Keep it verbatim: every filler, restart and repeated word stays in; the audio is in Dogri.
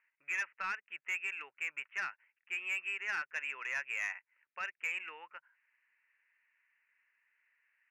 गिरफ्तार कीते गए लोकें बिच्चा केइयें गी रिहा करी ओड़ेआ गया है, पर केईं लोक